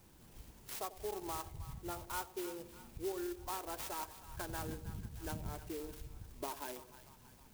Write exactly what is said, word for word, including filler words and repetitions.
sa kurma ng aking wool para sa kanal ng aking bahay.